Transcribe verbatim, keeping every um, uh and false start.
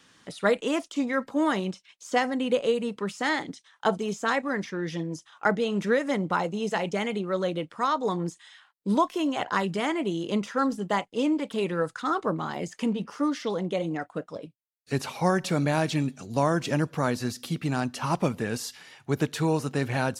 right? If, to your point, seventy to eighty percent of these cyber intrusions are being driven by these identity-related problems, looking at identity in terms of that indicator of compromise can be crucial in getting there quickly. It's hard to imagine large enterprises keeping on top of this with the tools that they've had